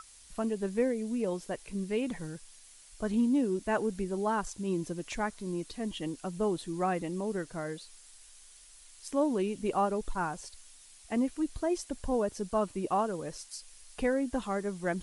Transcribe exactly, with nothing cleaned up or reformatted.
under the very wheels that conveyed her, but he knew that would be the last means of attracting the attention of those who ride in motor cars. Slowly the auto passed, and if we placed the poets above the autoists, carried the heart of Rem